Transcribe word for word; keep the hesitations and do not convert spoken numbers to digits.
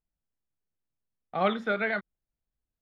اهو لسه راجع.